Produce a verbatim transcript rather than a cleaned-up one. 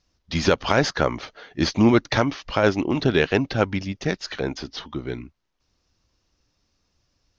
Dieser Preiskampf ist nur mit Kampfpreisen unter der Rentabilitätsgrenze zu gewinnen.